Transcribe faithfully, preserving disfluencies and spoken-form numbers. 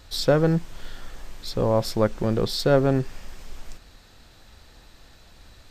seven. So I'll select Windows seven.